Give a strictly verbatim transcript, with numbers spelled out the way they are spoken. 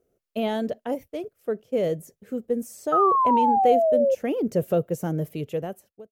And I think for kids who've been so I mean, they've been trained to focus on the future, that's what